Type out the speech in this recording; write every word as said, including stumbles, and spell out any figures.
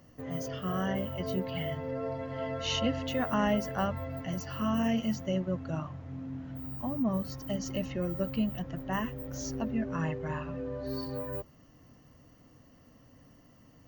as high as you can. Shift your eyes up as high as they will go, almost as if you're looking at the backs of your eyebrows.